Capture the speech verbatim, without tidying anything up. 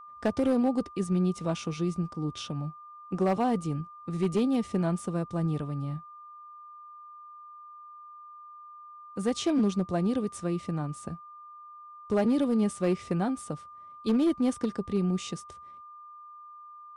которые могут изменить вашу жизнь к лучшему. Глава один. Введение в финансовое планирование. Зачем нужно планировать свои финансы? Планирование своих финансов имеет несколько преимуществ